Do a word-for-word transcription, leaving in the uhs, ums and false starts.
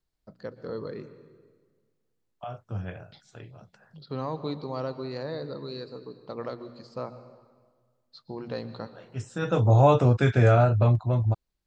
बात करते हुए भाई। बात तो है यार, सही बात है। सुनाओ कोई, तुम्हारा कोई है ऐसा, कोई ऐसा कोई तगड़ा कोई किस्सा स्कूल टाइम का। इससे तो बहुत होते थे यार, बंक बंक